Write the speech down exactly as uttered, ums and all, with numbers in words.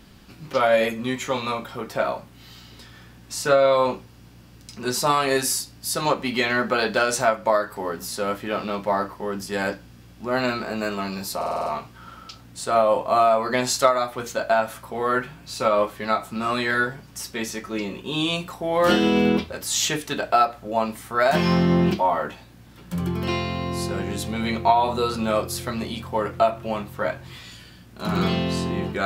by Neutral Milk Hotel. So the song is somewhat beginner, but it does have bar chords. So if you don't know bar chords yet, learn them and then learn the song. So uh, we're going to start off with the F chord. So if you're not familiar, it's basically an E chord that's shifted up one fret, barred. So you're just moving all of those notes from the E chord up one fret. Um, so you've got